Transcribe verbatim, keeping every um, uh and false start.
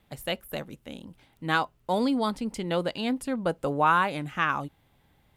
dissects everything, not only wanting to know the answer, but the why and how.